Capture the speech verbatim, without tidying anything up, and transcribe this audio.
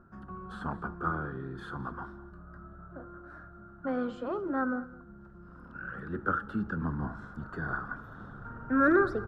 Sans papa et sans maman. Mais j'ai une maman. Elle est partie, ta maman, Icar. Mon nom, c'est